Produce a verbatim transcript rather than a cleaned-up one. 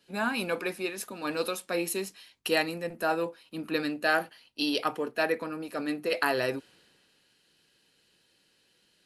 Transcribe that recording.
y no prefieres, como en otros países que han intentado implementar y aportar económicamente a la educación.